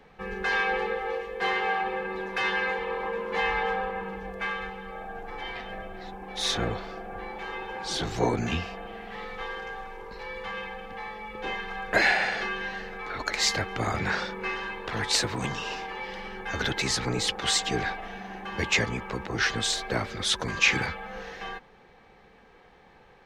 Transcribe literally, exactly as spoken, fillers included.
Co zvoní? Pro Krista Pána, proč zvoní? A kdo ty zvony spustil? Večerní pobožnost dávno skončila.